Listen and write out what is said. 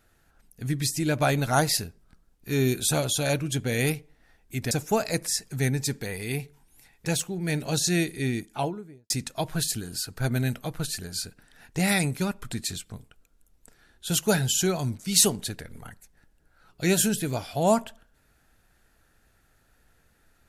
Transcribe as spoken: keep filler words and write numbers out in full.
Vi bestiller bare en rejse, øh, så, så er du tilbage i dag. Så for at vende tilbage, der skulle man også øh, aflevere sit opholdstilladelse, permanent opholdstilladelse. Det har han gjort på det tidspunkt. Så skulle han søge om visum til Danmark. Og jeg synes, det var hårdt.